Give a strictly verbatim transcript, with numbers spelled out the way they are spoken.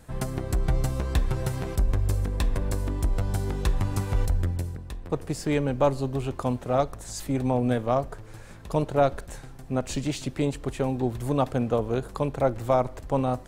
Podpisujemy bardzo duży kontrakt z firmą Newag. Kontrakt na trzydzieści pięć pociągów dwunapędowych, kontrakt wart ponad